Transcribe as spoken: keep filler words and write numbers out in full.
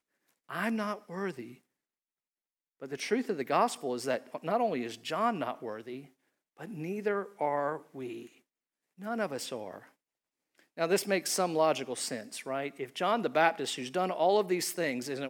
I'm not worthy. But the truth of the gospel is that not only is John not worthy, but neither are we. None of us are. Now, this makes some logical sense, right? If John the Baptist, who's done all of these things, isn't